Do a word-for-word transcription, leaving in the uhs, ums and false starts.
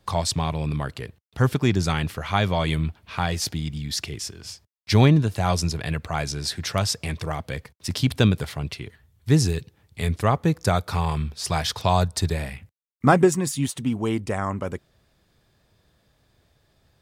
cost model in the market, perfectly designed for high-volume, high-speed use cases. Join the thousands of enterprises who trust Anthropic to keep them at the frontier. Visit anthropic.com slash Claude today. My business used to be weighed down by the